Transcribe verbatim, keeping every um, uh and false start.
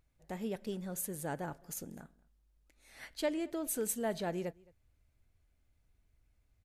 لگتا ہے یقین ہے اس سے زیادہ آپ کو سننا۔ چلیے تو سلسلہ جاری رکھ